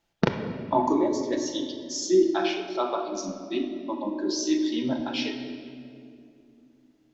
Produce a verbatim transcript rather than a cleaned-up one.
En commerce classique, C achètera par exemple B pendant que C' achète B.